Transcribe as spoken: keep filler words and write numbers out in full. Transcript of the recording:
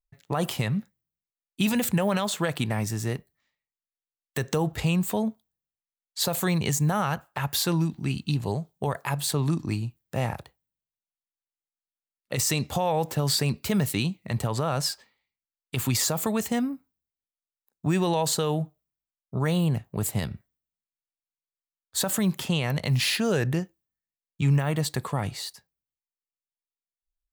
like him, even if no one else recognizes it, that though painful, suffering is not absolutely evil or absolutely bad. As Saint Paul tells Saint Timothy and tells us, if we suffer with him, we will also reign with him. Suffering can and should unite us to Christ.